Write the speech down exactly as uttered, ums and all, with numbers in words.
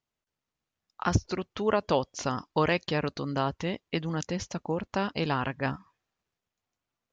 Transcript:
Ha struttura tozza, orecchie arrotondate ed una testa corta e larga.